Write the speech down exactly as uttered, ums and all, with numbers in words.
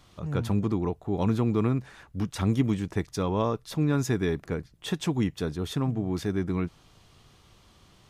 그러니까 음. 정부도 그렇고 어느 정도는 장기 무주택자와 청년 세대, 그러니까 최초 구입자죠. 신혼부부 세대 등을